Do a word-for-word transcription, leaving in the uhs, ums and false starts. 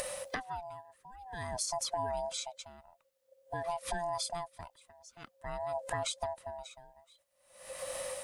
Every note forty miles since morning, she chatted, while he flung the snowflakes from his hat brim and brushed them from his shoulders.